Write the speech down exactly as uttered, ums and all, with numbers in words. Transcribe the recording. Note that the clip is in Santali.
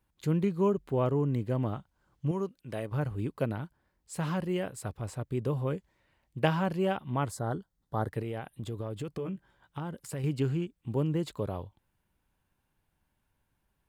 ᱪᱚᱱᱰᱤᱜᱚᱲ ᱯᱚᱳᱨᱚ ᱱᱤᱜᱚᱢᱟᱜ ᱢᱩᱲᱩᱫ ᱫᱟᱭᱵᱷᱟᱨ ᱦᱩᱭᱩᱜ ᱠᱟᱱᱟ ᱥᱟᱦᱟᱨ ᱨᱮᱭᱟᱜ ᱥᱟᱯᱷᱟᱼᱥᱟᱯᱷᱤ ᱫᱚᱦᱚᱭ, ᱰᱟᱦᱟᱨ ᱨᱮᱭᱟᱜ ᱢᱟᱨᱥᱟᱞ, ᱯᱟᱨᱠ ᱨᱮᱭᱟᱜ ᱡᱚᱜᱟᱣ ᱡᱚᱛᱚᱱ ᱟᱨ ᱥᱟᱹᱦᱤᱡᱩᱦᱤ ᱵᱚᱱᱫᱮᱡ ᱠᱚᱨᱟᱣ ᱾